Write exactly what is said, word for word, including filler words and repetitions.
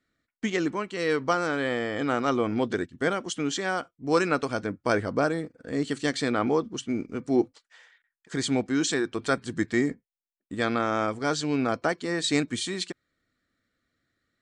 Πήγε λοιπόν και μπάναρε έναν άλλον modder εκεί πέρα που στην ουσία μπορεί να το είχατε πάρει χαμπάρι. Είχε φτιάξει ένα mod που, στην, που χρησιμοποιούσε το ChatGPT για να βγάζουν ατάκες οι εν πι σις και